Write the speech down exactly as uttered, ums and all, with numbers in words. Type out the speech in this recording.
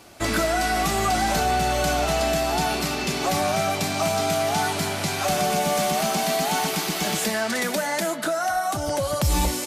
Tell me where